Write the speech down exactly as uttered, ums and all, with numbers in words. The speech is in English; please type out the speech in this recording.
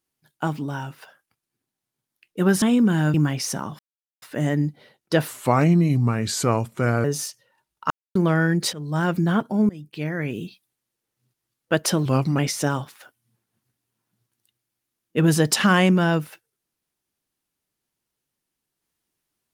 of love. It was a time of myself and defining myself as I learned to love not only Gary, but to love myself. It was a time of